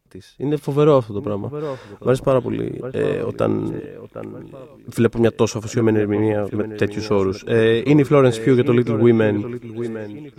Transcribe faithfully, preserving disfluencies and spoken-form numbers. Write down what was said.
Είναι φοβερό αυτό το πράγμα. Μου αρέσει πάρα πολύ ε, όταν ε, βλέπω μια τόσο αφοσιωμένη ερμηνεία με τέτοιους όρους. Ε, είναι η Florence Pugh για το Little Women.